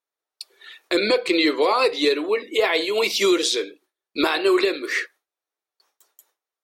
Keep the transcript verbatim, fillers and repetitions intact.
am akken yebɣa ad yerwel i ɛeyyu i t-yurzen, meɛna ulamek.